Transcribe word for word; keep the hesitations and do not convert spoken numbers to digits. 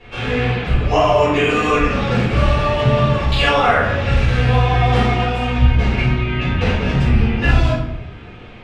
Whoa, dude! Killer!